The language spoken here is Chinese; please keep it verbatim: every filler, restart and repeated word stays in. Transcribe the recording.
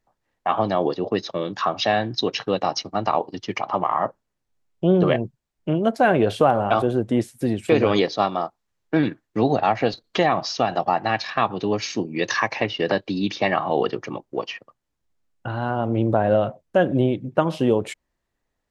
然后呢，我就会从唐山坐车到秦皇岛，我就去找他玩儿，对不对？嗯嗯，那这样也算啦，然后就是第一次自己出这种门。也算吗？嗯，如果要是这样算的话，那差不多属于他开学的第一天，然后我就这么过去了。啊，明白了。但你当时有去